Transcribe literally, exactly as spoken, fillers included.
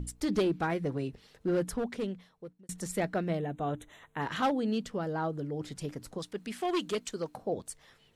Today, by the way, we were talking with Mister Seakamela about uh, how we need to allow the law to take its course. But before we get to the courts,